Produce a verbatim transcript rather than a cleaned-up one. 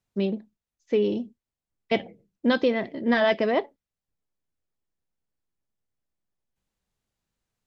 Mil. Sí. Pero no tiene nada que ver.